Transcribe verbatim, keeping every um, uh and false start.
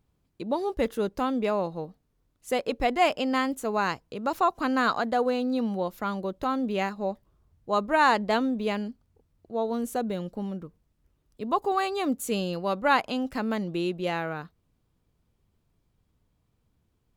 Ibohu petrol tɔnbea wɔ hɔ. Sɛ ipɛ dɛ inantew a, ibɛfa kwan a ɔda w'enyim wɔ frango tɔnbea hɔ wɔ bere a dɛm bea no wɔ wo nsa benkum do. Ibɔkɔ w'enyim tee wɔ bere a innkɛman beebiara.